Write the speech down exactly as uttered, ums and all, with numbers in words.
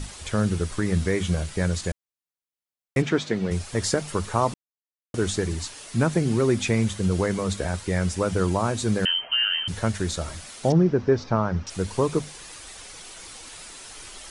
Turn to the pre-invasion Afghanistan. Interestingly, except for Kabul and other cities, nothing really changed in the way most Afghans led their lives in their countryside. Only that this time, the cloak of